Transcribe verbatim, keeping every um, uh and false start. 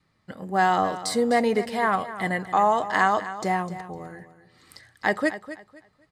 Well, too many to count, and an all-out downpour. I quick